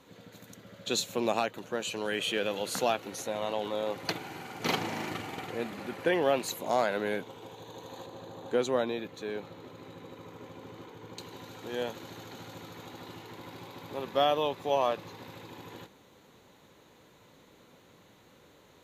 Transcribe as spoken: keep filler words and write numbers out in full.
just from the high compression ratio, that little slapping sound, I don't know. And the thing runs fine. I mean, it goes where I need it to. Yeah, not a bad little quad.